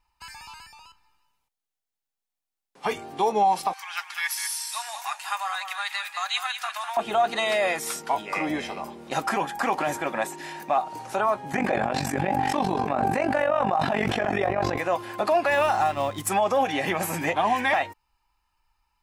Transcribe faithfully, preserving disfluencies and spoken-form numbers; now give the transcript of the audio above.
はい、どうもスタッフのジャックです。どうも秋葉原駅前店バディファイターのひろあきです。あ、黒勇者だ。いや、黒黒くないです、黒くないです。まあそれは前回の話ですよね。そうそうそう。まあ前回はまあああいうキャラでやりましたけど、まあ、今回はあのいつも通りやりますんで。なるほどね。はい。